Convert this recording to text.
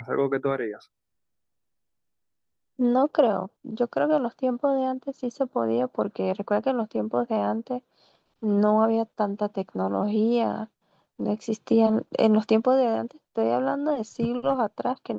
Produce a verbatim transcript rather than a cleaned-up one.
¿Es algo que tú harías? No creo. Yo creo que en los tiempos de antes sí se podía, porque recuerda que en los tiempos de antes no había tanta tecnología, no existían. En los tiempos de antes, estoy hablando de siglos atrás, que